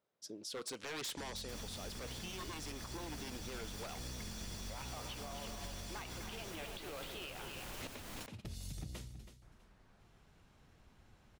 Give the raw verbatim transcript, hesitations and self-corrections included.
And so it's a very small sample size, but he is included in here as well. I thought you all might begin your tour here.